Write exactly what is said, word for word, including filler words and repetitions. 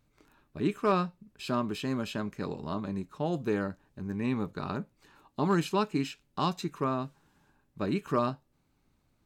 Vayikra sham b'shem Hashem kel olam, and he called there in the name of God. Amar Rish Lakish, al tikra vayikra